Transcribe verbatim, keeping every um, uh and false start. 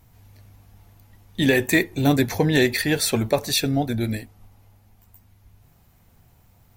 Il a été l'un des premiers à écrire sur le partitionnement des données.